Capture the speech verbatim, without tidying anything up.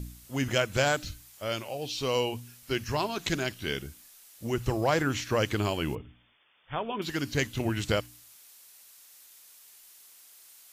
we've got that, and also the drama connected with the writer's strike in Hollywood. How long is it going to take till we're just at